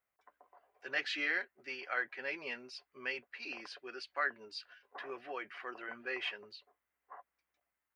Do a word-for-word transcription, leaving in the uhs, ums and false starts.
The next year, the Acarnanians made peace with the Spartans to avoid further invasions.